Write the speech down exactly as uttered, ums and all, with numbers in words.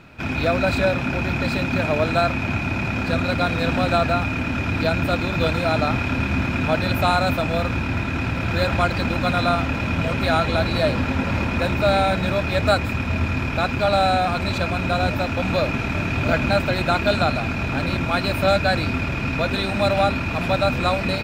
येवला शहर पोलीस स्टेशनचे हवालदार चंद्रकांत निर्मलदादा यांचा दूरध्वनी आला। हॉटेल सहारा समोर स्पेअर पार्टच्या दुकानाला मोठी आग लागली आहे। त्यांचा निरोप येताच तात्काळ अग्निशमन दलाचा बंब घटनास्थळी दाखल झाला आणि माझे सहकारी बद्री उमरवाल, अंबादास लावंडे